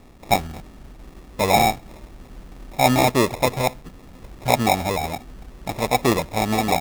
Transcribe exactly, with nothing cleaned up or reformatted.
ทำแต่ว่าพ่อแม่คือเขาชอบชอบน้องเขาแล้วแล้วเขาก็คุยกับพ่อแม่น้อง